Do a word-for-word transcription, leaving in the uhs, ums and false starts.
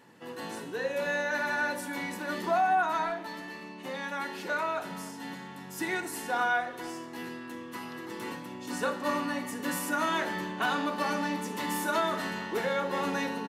So let's raise the bar and our cups to the stars. She's up all night to the sun, I'm up all night to get some. We're up all night.